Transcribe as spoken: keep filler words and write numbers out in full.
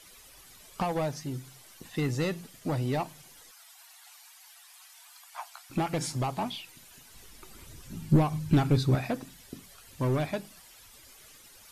قواسي في زد وهي ناقص سبعطاش وناقص واحد وواحد